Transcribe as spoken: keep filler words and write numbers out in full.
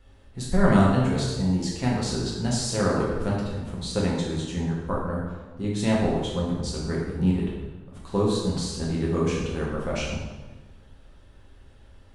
His paramount interest in these canvases necessarily prevented him from setting to his junior partner the example which Lincoln so greatly needed, of close and steady devotion to their profession.